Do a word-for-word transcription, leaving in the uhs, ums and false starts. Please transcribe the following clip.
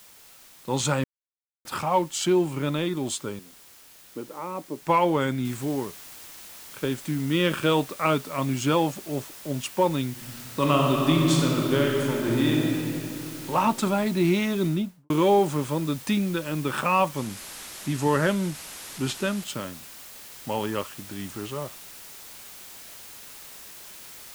Dan zijn we met goud, zilver en edelstenen, met apen, pauwen en ivoor. Geeft u meer geld uit aan uzelf of ontspanning dan aan de dienst en het werk van de Heer? Laten wij de Heer niet beroven van de tiende en de gaven die voor hem bestemd zijn. Maleachi drie vers acht.